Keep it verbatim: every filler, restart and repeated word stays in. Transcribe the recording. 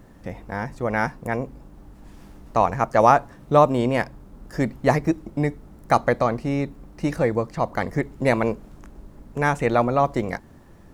โอเคนะชัวร์นะงั้นต่อนะครับแต่ว่ารอบนี้เนี่ยคืออยากให้นึกกลับไปตอนที่ที่เคยเวิร์กช็อปกันคือเนี่ยมันหน้าเซตแล้วมันรอบจริงอะ